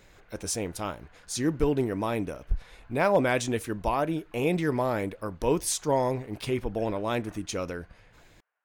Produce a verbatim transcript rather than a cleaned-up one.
at the same time. So you're building your mind up. Now imagine if your body and your mind are both strong and capable and aligned with each other.